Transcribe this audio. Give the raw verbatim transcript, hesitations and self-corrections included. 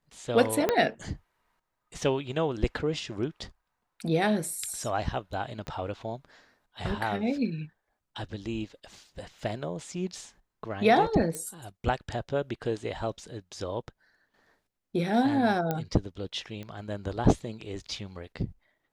So What's in it? So you know licorice root? Yes. So I have that in a powder form. I have, Okay. I believe, f- fennel seeds grinded, Yes. uh, black pepper because it helps absorb and Yeah. into the bloodstream. And then the last thing is turmeric.